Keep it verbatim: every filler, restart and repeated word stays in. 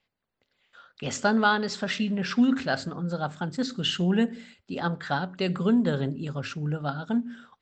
Gestern waren es verschiedene Schulklassen unserer Franziskusschule, die am Grab der Gründerin ihrer Schule waren